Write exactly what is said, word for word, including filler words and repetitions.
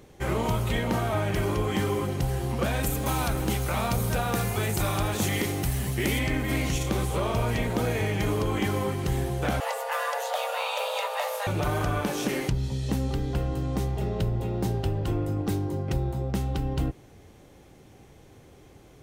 Руки малюють безбарвні правда пейзажі, і вічно зорі хвилюють, так справжніми є персонажі.